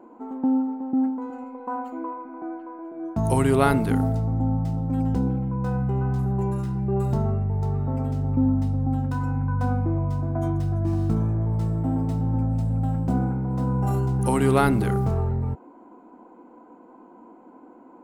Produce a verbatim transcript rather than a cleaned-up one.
Audioländer. Audioländer.